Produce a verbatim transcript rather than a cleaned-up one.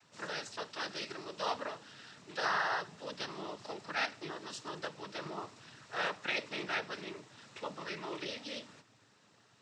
Sve to nije bilo dobro, da budemo konkurentni, odnosno da budemo predni najboljim klubovima u ligi.